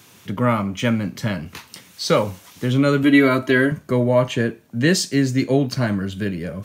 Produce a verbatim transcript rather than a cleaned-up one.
DeGrom Gem Mint ten. So, there's another video out there. Go watch it. This is the old timers video.